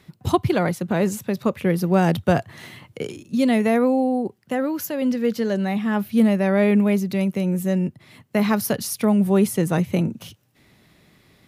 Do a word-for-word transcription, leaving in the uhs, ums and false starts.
popular, I suppose. I suppose popular is a word, but you know, they're all they're all so individual, and they have, you know, their own ways of doing things, and they have such strong voices, I think.